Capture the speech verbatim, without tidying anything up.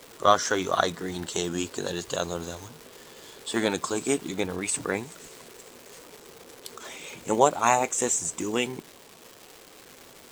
But I'll show you iGreen K B because I just downloaded that one. So you're going to click it, you're going to respring. And what iAccess is doing